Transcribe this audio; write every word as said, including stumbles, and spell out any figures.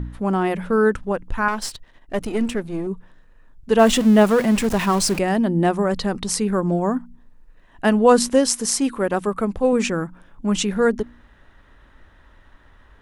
when I had heard what passed at the interview, that I should never enter the house again and never attempt to see her more? And was this the secret of her composure when she heard the